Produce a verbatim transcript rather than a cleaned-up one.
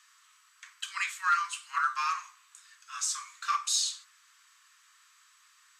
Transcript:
twenty-four ounce water bottle, uh, some cups,